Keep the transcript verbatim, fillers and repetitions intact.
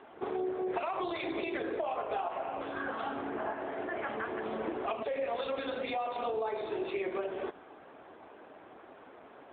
And I believe Peter thought about it. I'm taking a little bit of theological license here, but